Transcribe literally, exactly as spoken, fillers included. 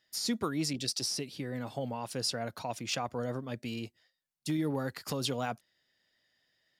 super easy just to sit here in a home office or at a coffee shop or whatever it might be, do your work, close your laptop,